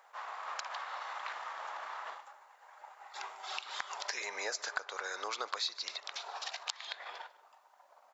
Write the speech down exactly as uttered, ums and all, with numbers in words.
Три места, которые нужно посетить.